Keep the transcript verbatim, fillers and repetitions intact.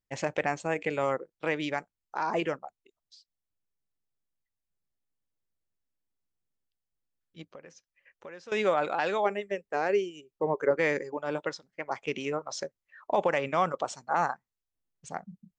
esa esperanza de que lo revivan a Iron Man, digamos. Y por eso, por eso digo, algo, algo van a inventar y como creo que es uno de los personajes más queridos, no sé. O por ahí no, no pasa nada. O sea,